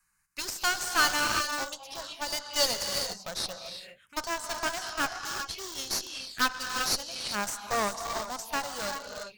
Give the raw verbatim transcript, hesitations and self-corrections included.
دوستان سلام، امید که حال دلتون خوب باشه. متاسفانه هفته پیش اپلیکیشن کست باکس با ما سر یادگیری